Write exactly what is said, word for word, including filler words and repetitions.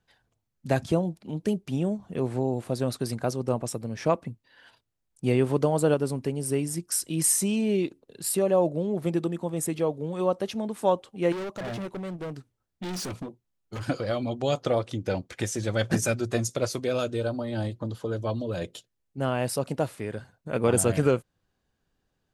Daqui a um, um tempinho eu vou fazer umas coisas em casa, vou dar uma passada no shopping. E aí eu vou dar umas olhadas no tênis ASICS. E se, se olhar algum, o vendedor me convencer de algum, eu até te mando foto. E aí eu acabo te É, recomendando. isso. É uma boa troca, então, porque você já vai precisar do tênis para subir a ladeira amanhã aí quando for levar o moleque. Não, é só quinta-feira. Agora é Ah, só é. quinta